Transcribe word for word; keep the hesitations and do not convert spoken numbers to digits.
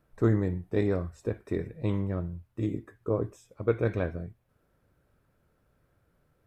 Twymyn, Deio, Steptir, Einion, Dug, Goets, Aberdagleddau.